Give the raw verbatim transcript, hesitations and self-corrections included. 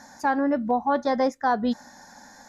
इंसानों ने बहुत ज़्यादा इसका अभी